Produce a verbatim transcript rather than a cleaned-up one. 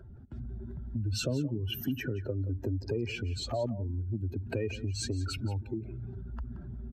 The song was featured on the Temptations album The Temptations Sing Smokey.